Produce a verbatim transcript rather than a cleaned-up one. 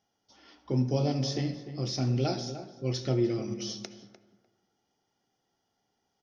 com poden ser els senglars o els cabirols.